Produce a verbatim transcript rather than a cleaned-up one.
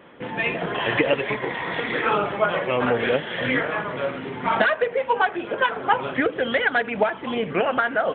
Let's get other people. Blow them over there. I think people might be, my future man might be watching me blow my nose.